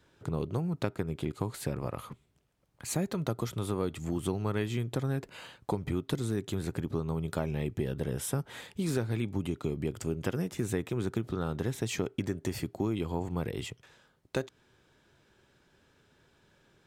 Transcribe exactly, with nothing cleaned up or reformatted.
як на одному, так і на кількох серверах. Сайтом також називають вузол мережі інтернет, комп'ютер, за яким закріплена унікальна ай пі-адреса, і взагалі будь-який об'єкт в інтернеті, за яким закріплена адреса, що ідентифікує його в мережі. Та